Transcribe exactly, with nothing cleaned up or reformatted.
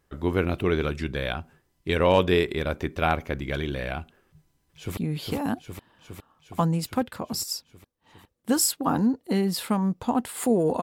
governatore della Giudea, Erode era tetrarca di Galilea. You hear on these podcasts. This one is from part four